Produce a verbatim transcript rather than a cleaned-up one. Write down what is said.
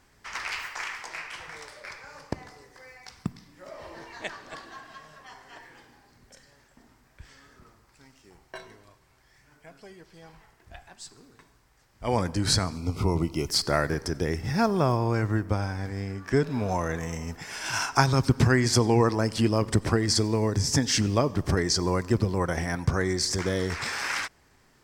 Thank you. You're welcome. Can I play your piano? Absolutely. I want to do something before we get started today. Hello, everybody. Good morning. I love to praise the Lord like you love to praise the Lord. Since you love to praise the Lord, give the Lord a hand praise today.